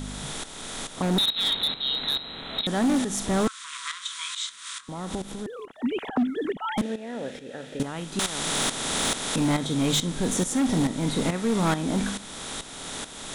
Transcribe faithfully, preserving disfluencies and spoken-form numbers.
Are but under the spell of Marble three and reality of the idea. Imagination puts a sentiment into every line and